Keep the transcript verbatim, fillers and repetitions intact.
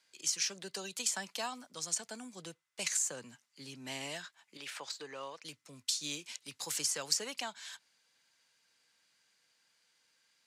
Et ce choc d'autorité, il s'incarne dans un certain nombre de personnes. Les maires, les forces de l'ordre, les pompiers, les professeurs. Vous savez qu'un